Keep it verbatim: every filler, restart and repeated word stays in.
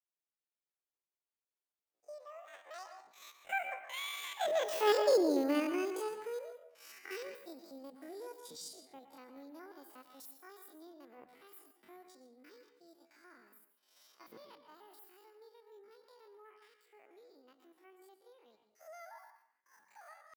Isn't it funny you, Mama, Declan? I'm thinking the glial tissue breakdown we notice after splicing in the repressive protein might be the cause. A bit of better cytometer, we might get a more accurate reading that confirms your theory. Hello?